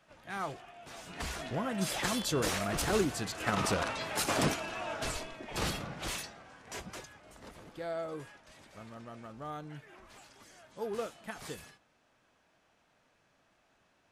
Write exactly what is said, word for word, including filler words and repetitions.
Ow. Why aren't you countering when I tell you to counter? Go. Run, run, run, run, run. Oh, look, Captain.